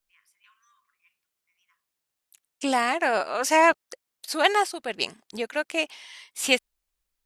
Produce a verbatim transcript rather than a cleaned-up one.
Claro, o sea, suena súper bien. Yo creo que si